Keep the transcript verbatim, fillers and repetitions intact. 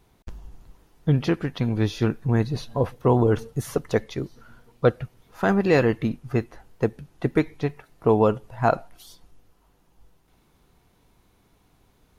Interpreting visual images of proverbs is subjective, but familiarity with the depicted proverb helps.